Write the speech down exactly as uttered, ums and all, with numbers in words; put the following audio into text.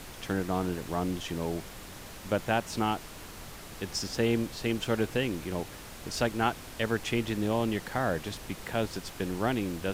turn it on and it runs, you know. But that's not, it's the same same sort of thing, you know. It's like not ever changing the oil in your car. Just because it's been running doesn't